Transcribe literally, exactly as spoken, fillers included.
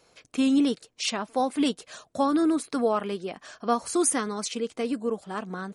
tenglik, shaffoflik, qonun ustuvorligi va xususan ozchilikdagi guruhlar man